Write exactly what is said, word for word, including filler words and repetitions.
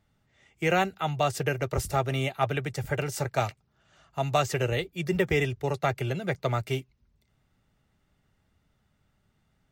Iran അംബാസിഡറുടെ പ്രസ്താവനയെ അപലപിച്ച federal സർക്കാർ അംബാസിഡറെ ഇതിന്റെ പേരിൽ പുറത്താക്കില്ലെന്ന് വ്യക്തമാക്കി.